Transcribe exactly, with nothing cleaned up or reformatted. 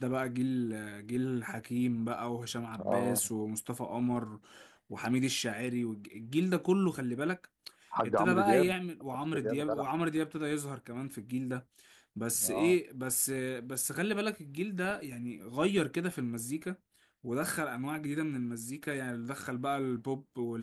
ده بقى جيل جيل حكيم بقى، وهشام اه، عباس ومصطفى قمر وحميد الشاعري، والجيل ده كله خلي بالك حاج ابتدى عمرو بقى دياب. يعمل. عمرو وعمرو دياب يا دياب جدع. وعمرو دياب ابتدى يظهر كمان في الجيل ده. بس اه، ايه بس بس خلي بالك الجيل ده يعني غير كده في المزيكا، ودخل انواع جديده من المزيكا، يعني دخل بقى البوب